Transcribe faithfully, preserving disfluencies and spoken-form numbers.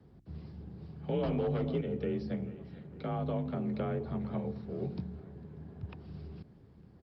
好耐冇去堅尼地城加多近街探舅父。